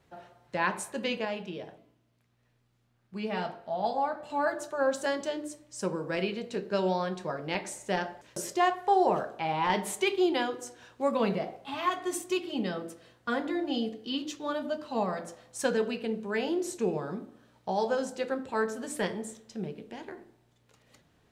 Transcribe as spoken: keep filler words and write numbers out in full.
That's the big idea. We have all our parts for our sentence, so we're ready to, to go on to our next step. Step four, add sticky notes. We're going to add the sticky notes underneath each one of the cards so that we can brainstorm all those different parts of the sentence to make it better.